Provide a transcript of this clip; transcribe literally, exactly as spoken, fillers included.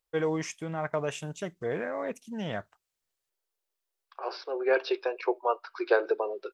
böyle uyuştuğun arkadaşını çek, böyle o etkinliği yap. Aslında bu gerçekten çok mantıklı geldi bana da.